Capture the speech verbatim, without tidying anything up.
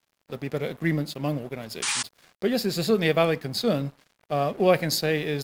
there'll be better agreements among organizations. But yes, it's certainly a valid concern. Uh, all I can say is